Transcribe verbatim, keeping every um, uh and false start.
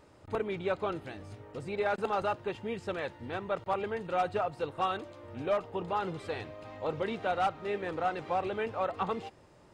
पर media conference वजीर आजम आजाद कश्मीर समेत मेंबर पार्लियामेंट राजा अफजल खान, लॉर्ड कुर्बान हुसैन और बड़ी तादाद में मेंबरान पार्लियामेंट और अहम